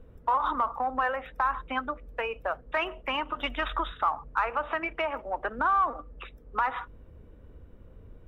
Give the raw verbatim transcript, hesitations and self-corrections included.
forma como ela está sendo feita, sem tempo de discussão. Aí você me pergunta, não, mas